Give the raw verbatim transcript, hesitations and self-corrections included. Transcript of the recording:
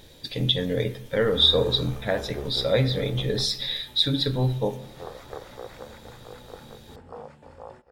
This can generate aerosols in particle size ranges suitable for